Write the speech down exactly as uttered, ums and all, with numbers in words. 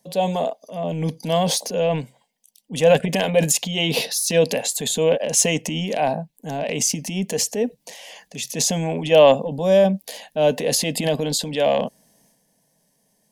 tam nutnost udělat takový ten americký jejich S E O test, což jsou S A T a A C T testy. Takže ty jsem udělal oboje. Ty S A T nakonec jsem udělal